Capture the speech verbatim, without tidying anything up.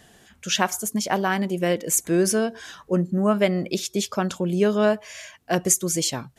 Du schaffst es nicht alleine, die Welt ist böse und nur wenn ich dich kontrolliere, äh, bist du sicher.